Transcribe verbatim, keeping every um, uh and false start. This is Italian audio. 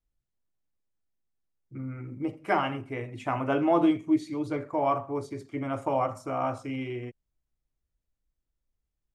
mh, meccaniche, diciamo, dal modo in cui si usa il corpo, si esprime la forza, si...